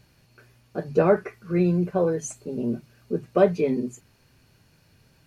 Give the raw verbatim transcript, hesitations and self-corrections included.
A dark green colour scheme with budgeons.